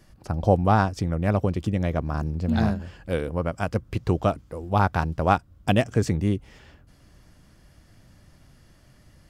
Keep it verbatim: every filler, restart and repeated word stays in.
สังคมว่าสิ่งเหล่านี้เราควรจะคิดยังไงกับมันใช่ไหมเออว่าแบบอาจจะผิดถูกก็ว่ากันแต่ว่าอันเนี้ยคือสิ่งที่